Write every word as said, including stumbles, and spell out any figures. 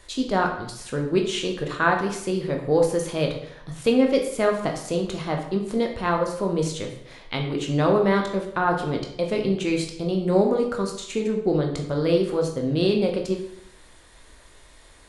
pitchy darkness through which she could hardly see her horse's head, a thing of itself that seemed to have infinite powers for mischief, and which no amount of argument ever induced any normally constituted woman to believe was the mere negative